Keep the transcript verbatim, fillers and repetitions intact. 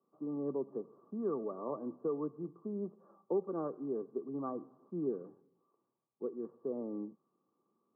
being able to hear well. And so would you please open our ears that we might hear what you're saying